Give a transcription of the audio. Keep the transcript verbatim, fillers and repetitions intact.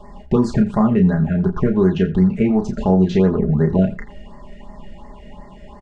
Those confined in them have the privilege of being able to call the jailer when they like.